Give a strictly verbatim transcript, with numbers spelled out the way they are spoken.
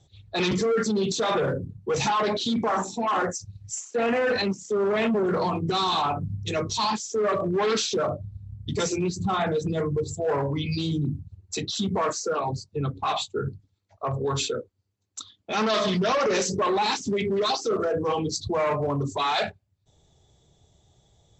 and encouraging each other with how to keep our hearts centered and surrendered on God in a posture of worship, because in this time as never before, we need to keep ourselves in a posture of worship. I don't know if you noticed, but last week we also read Romans twelve, one to five.